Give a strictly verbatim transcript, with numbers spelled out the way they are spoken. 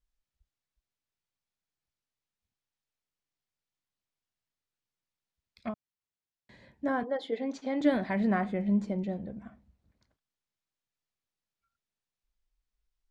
哦，那那学生签证还是拿学生签证对吧？